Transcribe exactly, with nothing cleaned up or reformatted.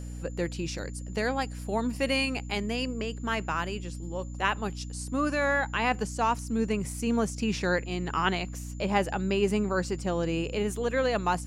their t-shirts. They're like form-fitting and they make my body just look that much smoother. I have the soft smoothing seamless t-shirt in Onyx. It has amazing versatility. It is literally a must